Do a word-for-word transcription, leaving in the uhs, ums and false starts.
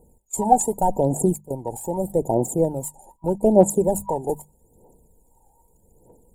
Su música consiste en versiones de canciones muy conocidas por los